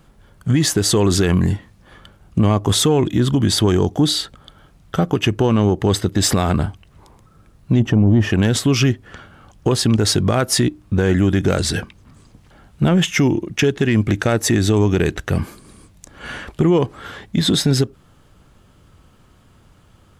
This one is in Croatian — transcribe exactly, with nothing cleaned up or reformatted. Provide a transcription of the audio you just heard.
Vi ste sol zemlji, no ako sol izgubi svoj okus, kako će ponovo postati slana? Ničemu više ne služi, osim da se baci da je ljudi gaze. Navest ću četiri implikacije iz ovog retka. Prvo, Isus ne